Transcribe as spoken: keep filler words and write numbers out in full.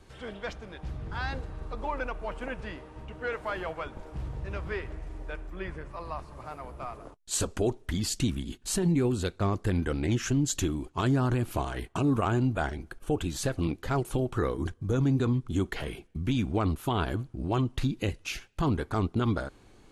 to invest in it, and a golden opportunity to purify your wealth in a way that pleases Allah subhanahu wa ta'ala. Support Peace T V. Send your zakat and donations to I R F I Al Ryan Bank, forty-seven Calthorpe Road, Birmingham, U K, B one five one T H. Pound account number